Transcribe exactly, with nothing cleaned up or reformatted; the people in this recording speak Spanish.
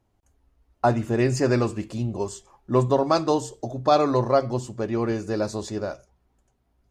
A diferencia de los vikingos, los normandos ocuparon los rangos superiores de la sociedad.